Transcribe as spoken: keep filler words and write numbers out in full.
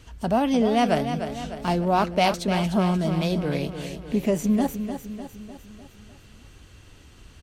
About eleven, I walked back to my home in Maybury because nothing...